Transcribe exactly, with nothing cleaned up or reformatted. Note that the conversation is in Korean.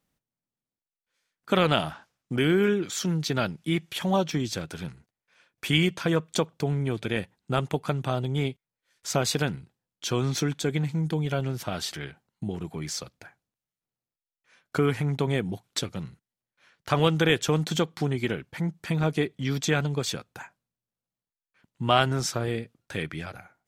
그러나 늘 순진한 이 평화주의자들은 비타협적 동료들의 난폭한 반응이 사실은 전술적인 행동이라는 사실을 모르고 있었다. 그 행동의 목적은 당원들의 전투적 분위기를 팽팽하게 유지하는 것이었다. 만사에 대비하라.